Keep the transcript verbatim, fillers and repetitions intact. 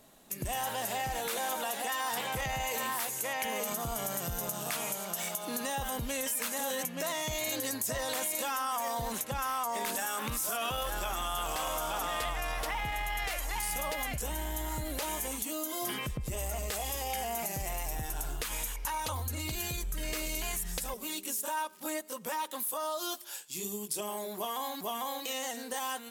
Never had a love like I gave. Never miss a good thing until it's gone. And I'm so gone. So I'm done loving you. Yeah, I don't need this. So we can stop with the back and forth. You don't want, want, and I